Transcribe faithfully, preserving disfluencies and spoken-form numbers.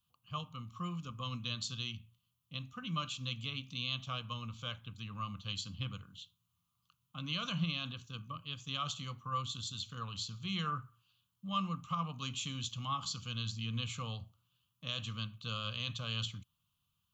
help improve the bone density and pretty much negate the anti-bone effect of the aromatase inhibitors. On the other hand, if the, if the osteoporosis is fairly severe, one would probably choose tamoxifen as the initial adjuvant uh, anti-estrogen.